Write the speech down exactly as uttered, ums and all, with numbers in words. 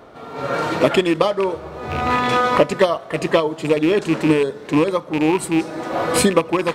Lakini bado katika katika uchezaji wetu tumeweza kuruhusu Simba kuweza